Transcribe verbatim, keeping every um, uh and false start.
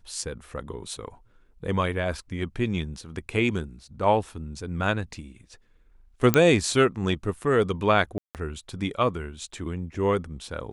said Fragoso. "They might ask the opinions of the caimans, dolphins, and manatees, for they certainly prefer the black waters to the others to enjoy themselves."